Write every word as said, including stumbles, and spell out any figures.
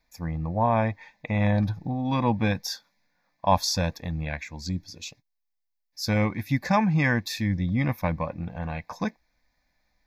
three in the y, and a little bit offset in the actual z position. So if you come here to the Unify button and I click